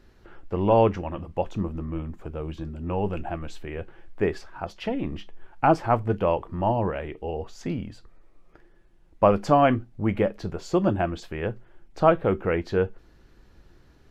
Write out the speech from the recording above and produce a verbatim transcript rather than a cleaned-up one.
The large one at the bottom of the moon for those in the northern hemisphere, this has changed, as have the dark mare or seas. By the time we get to the southern hemisphere, Tycho crater